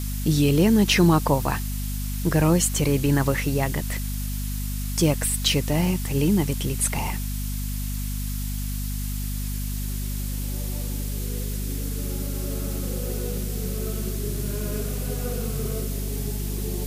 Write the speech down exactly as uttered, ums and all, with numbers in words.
Елена Чумакова. «Гроздь рябиновых ягод». Текст читает Лина Ветлицкая.